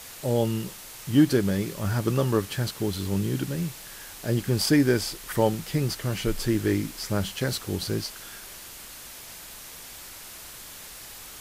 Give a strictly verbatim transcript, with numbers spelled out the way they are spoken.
on Udemy. I have a number of chess courses on Udemy, and you can see this from King's Crusher T V slash chess courses.